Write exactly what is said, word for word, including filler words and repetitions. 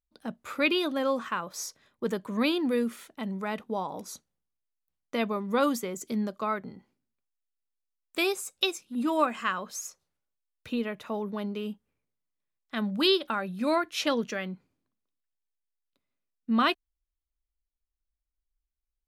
a pretty little house with a green roof and red walls. There were roses in the garden. "This is your house," Peter told Wendy, "and we are your children." Mike